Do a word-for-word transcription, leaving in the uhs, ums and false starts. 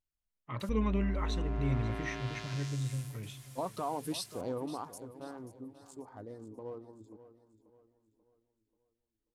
اعتقد هما دول احسن اتنين، مفيش مفيش محلات بيتزا تاني كويسه. اتوقع اه مفيش، ايوه هم احسن فعلا اتنين في السوق حاليا، بابا جونز